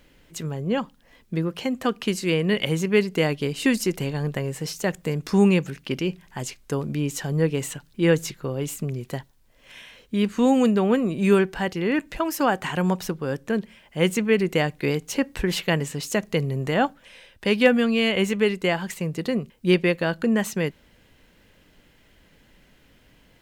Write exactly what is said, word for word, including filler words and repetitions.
있지만요. 미국 켄터키주에 있는 에즈베리 대학의 휴지 대강당에서 시작된 부흥의 불길이 아직도 미 전역에서 이어지고 있습니다. 이 부흥운동은 이월 팔일 평소와 다름없어 보였던 에즈베리 대학교의 채플 시간에서 시작됐는데요. 백여 명의 에즈베리 대학 학생들은 예배가 끝났음에